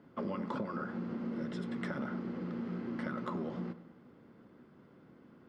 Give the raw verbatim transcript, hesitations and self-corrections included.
on one corner. That'd just be kind of kind of cool.